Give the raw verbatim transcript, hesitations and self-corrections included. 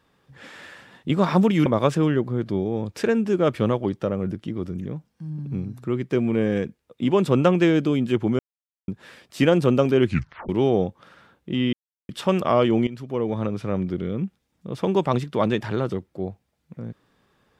이거 아무리 막아 세우려고 해도 트렌드가 변하고 있다는 걸 느끼거든요. 음. 음, 그렇기 때문에 이번 전당대회도 이제 보면 지난 전당대회를 기초로 이 천아 용인 후보라고 하는 사람들은 선거 방식도 완전히 달라졌고